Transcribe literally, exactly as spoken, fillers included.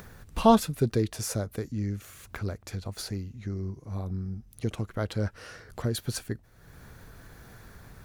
Part of the data set that you've collected, obviously you, um, you're talking about a quite specific